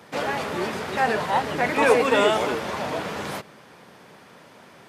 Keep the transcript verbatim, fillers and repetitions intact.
Cara, pega você.